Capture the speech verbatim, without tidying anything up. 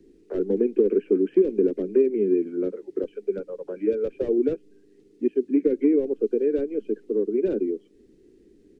al momento de resolución de la pandemia y de la recuperación de la normalidad en las aulas, y eso implica que vamos a tener años extraordinarios.